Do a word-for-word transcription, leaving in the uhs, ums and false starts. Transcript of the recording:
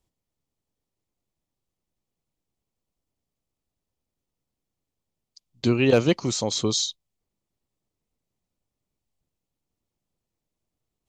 De riz avec ou sans sauce?